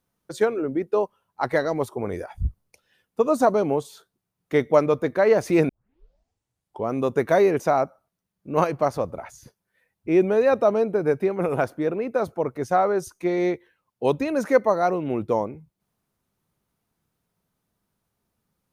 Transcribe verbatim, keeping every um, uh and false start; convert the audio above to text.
Lo invito a que hagamos comunidad. Todos sabemos que cuando te cae Hacienda, cuando te cae el S A T, no hay paso atrás. Inmediatamente te tiemblan las piernitas porque sabes que o tienes que pagar un multón